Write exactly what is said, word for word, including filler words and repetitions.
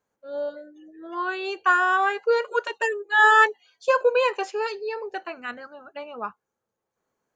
โอ๊ย ตาย เพื่อนกูจะแต่งงาน เชี่ย กูไม่อยากจะเชื่อ ไอ้เหี้ย มึงจะแต่งงานได้ไง ได้ไงวะ?